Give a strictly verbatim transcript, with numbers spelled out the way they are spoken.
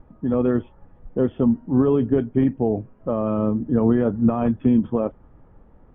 You know, there's there's some really good people. Um, you know, we had nine teams left.